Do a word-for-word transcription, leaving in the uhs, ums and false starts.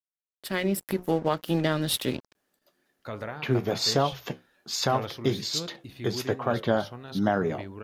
Chinese people walking down the street. To the south southeast is the crater Mariot.